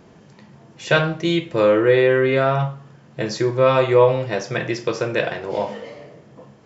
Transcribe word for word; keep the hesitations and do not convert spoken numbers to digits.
Shanti Pereira and Silvia Yong has met this person that I know of